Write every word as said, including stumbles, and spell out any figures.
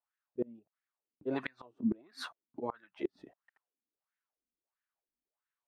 Bem, ele pensou sobre isso? O olho disse.